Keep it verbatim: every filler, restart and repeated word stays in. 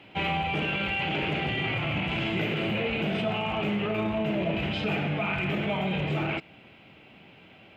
Slap body, the bones.